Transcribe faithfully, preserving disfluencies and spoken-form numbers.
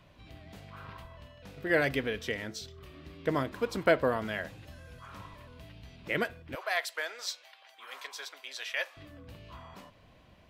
I figured I'd give it a chance. Come on, put some pepper on there. Damn it, no backspins. You inconsistent piece of shit.